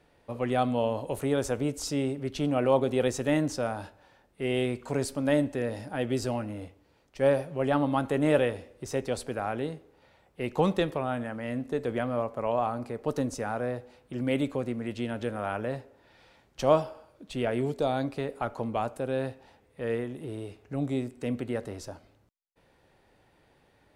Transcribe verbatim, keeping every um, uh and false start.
Vogliamo offrire servizi vicino al luogo di residenza e corrispondente ai bisogni, cioè vogliamo mantenere i sette ospedali e contemporaneamente dobbiamo però anche potenziare il medico di medicina generale. Ciò ci aiuta anche a combattere eh, i lunghi tempi di attesa.